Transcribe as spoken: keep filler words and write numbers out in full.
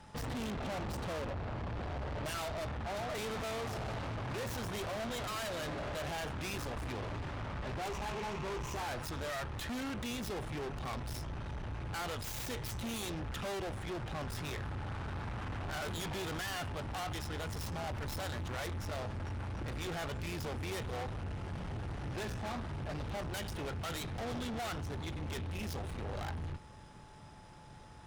sixteen pumps total. Now, of all eight of those, this is the only island that has diesel fuel. It does have it on both sides, so there are two diesel fuel pumps out of sixteen total fuel pumps here. Uh, you do the math, but obviously that's a small percentage, right? So if you have a diesel vehicle, this pump and the pump next to it are the only ones that you can get diesel fuel at.